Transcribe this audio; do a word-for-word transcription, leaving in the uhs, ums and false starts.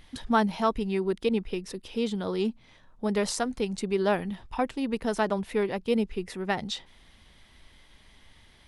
don't mind helping you with guinea pigs occasionally when there's something to be learned, partly because I don't fear a guinea pig's revenge.